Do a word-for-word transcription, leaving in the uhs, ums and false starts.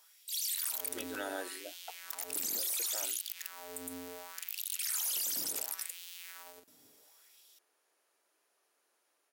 میدونم عزیزم. متاسفم.